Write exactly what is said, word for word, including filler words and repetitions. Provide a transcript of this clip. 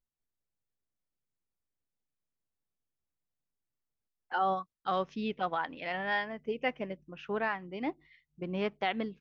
اه اه، في طبعا. يعني انا انا تيتا كانت مشهوره عندنا بان هي بتعمل